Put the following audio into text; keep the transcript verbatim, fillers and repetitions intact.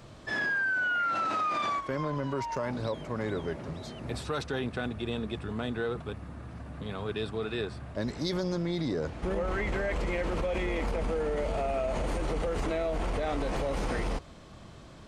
Family members trying to help tornado victims. It's frustrating trying to get in and get the remainder of it, but you know, it is what it is. And even the media. We're redirecting everybody except for uh, essential personnel down to twelfth street.